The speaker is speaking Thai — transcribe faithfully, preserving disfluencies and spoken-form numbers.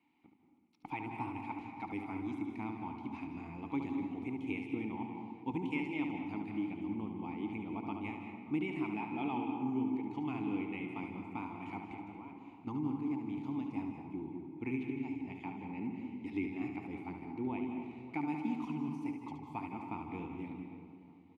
ไฟล์นักฟาวนะครับกลับไปฟังยี่สิบเก้าพอร์ตที่ผ่านมาแล้วก็อย่าลืม Open Case ด้วยเนาะ Open Case เนี่ยผมทำคดีกับน้องนนท์ไว้เพียงแต่ว่าตอนนี้ไม่ได้ทำแล้วแล้วเรารวมกันเข้ามาเลยในไฟล์นักฟาวนะครับเพียงแต่ว่าน้องนนท์ก็ยังมีเข้ามาแจมกันอยู่เรื่อยๆนะครับดังนั้นอย่าลืมนะกลับไปฟังกันด้วยกลับมาที่คอนเซ็ปต์ของไฟล์นักฟาวเดิมเนี่ย